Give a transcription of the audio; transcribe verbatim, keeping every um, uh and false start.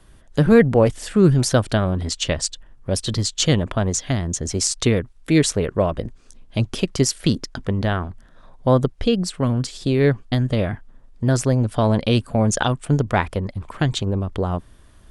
The herd boy threw himself down on his chest, rested his chin upon his hands as he stared fiercely at Robin, and kicked his feet up and down, while the pigs roamed here and there, nuzzling the fallen acorns out from the bracken and crunching them up loud.